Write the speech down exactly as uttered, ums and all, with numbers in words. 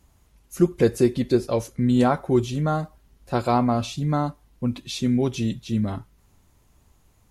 Flugplätze gibt es auf Miyako-jima, Tarama-shima und Shimoji-jima.